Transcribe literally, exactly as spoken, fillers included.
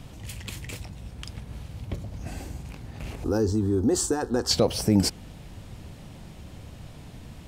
For those of you who missed that, that stops things